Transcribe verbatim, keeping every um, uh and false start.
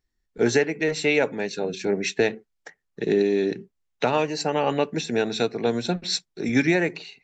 Özellikle şey yapmaya çalışıyorum işte, e, daha önce sana anlatmıştım yanlış hatırlamıyorsam, s- yürüyerek